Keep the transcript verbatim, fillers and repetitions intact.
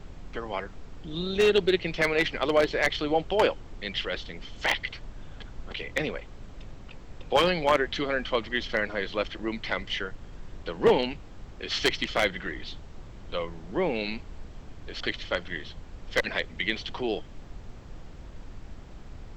pure water. Little bit of contamination, otherwise it actually won't boil. Interesting fact. Okay, anyway. Boiling water at two hundred twelve degrees Fahrenheit is left at room temperature. The room is sixty-five degrees. The room is sixty-five degrees Fahrenheit and begins to cool.